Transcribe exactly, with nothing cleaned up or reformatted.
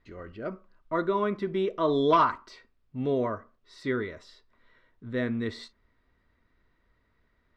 Georgia, are going to be a lot more serious than this.